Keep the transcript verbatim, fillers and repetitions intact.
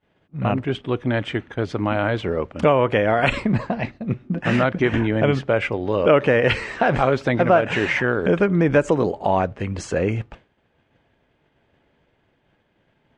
I'm just looking at you because my eyes are open. Oh, okay, all right. I'm not giving you any special look. Okay. I was thinking I thought, about your shirt. I thought maybe that's a little odd thing to say.